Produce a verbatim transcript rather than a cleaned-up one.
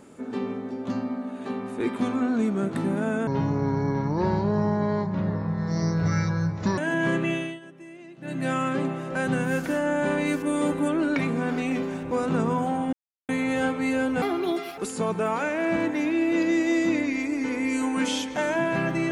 في كل مكان أنا تايب وكل هني ولو يبي والصدى عيني ومش قادر